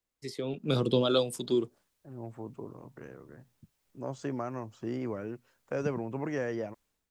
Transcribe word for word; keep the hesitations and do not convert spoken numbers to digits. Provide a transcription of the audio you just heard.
decisión mejor tomarla en un futuro. En un futuro, ok, ok. No, sí, mano, sí, igual. Te, te pregunto porque ya no